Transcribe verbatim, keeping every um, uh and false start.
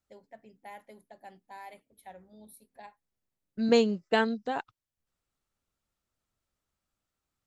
¿Te gusta pintar? ¿Te gusta cantar? ¿Escuchar música? Me encanta